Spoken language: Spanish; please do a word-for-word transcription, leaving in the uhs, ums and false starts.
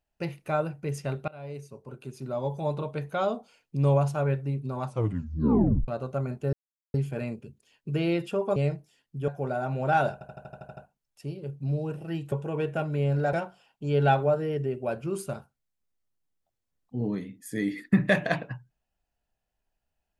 pescado especial para eso, porque si lo hago con otro pescado, no va a saber, di- no va a saber totalmente diferente. De hecho, también yo colada morada, ¿sí? Es muy rico. Probé también la y el agua de, de guayusa. Uy, sí.